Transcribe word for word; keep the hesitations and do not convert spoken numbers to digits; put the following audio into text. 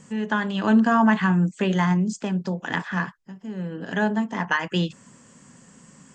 คือตอนนี้อ้นก็มาทำฟรีแลนซ์เต็มตัวแล้วค่ะก็คือเริ่มตั้งแต่ปลายปี